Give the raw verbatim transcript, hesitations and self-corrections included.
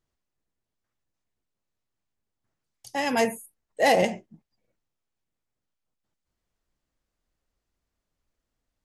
É, mas é.